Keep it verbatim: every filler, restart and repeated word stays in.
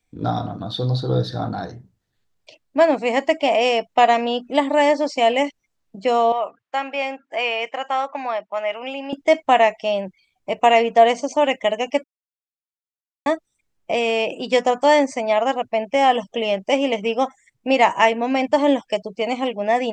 No, no, no, eso no se lo deseo a nadie. Bueno, fíjate que eh, para mí las redes sociales, yo también eh, he tratado como de poner un límite para que, eh, para evitar esa sobrecarga que eh, y yo trato de enseñar de repente a los clientes y les digo, mira, hay momentos en los que tú tienes alguna dinámica